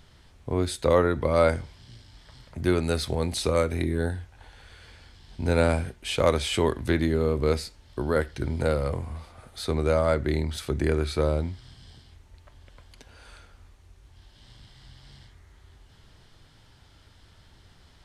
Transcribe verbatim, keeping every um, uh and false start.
Well, we started by doing this one side here, and then I shot a short video of us erecting uh, some of the I-beams for the other side.